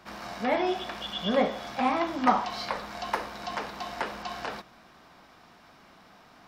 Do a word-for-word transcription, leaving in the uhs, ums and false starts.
Ready, lift, and march.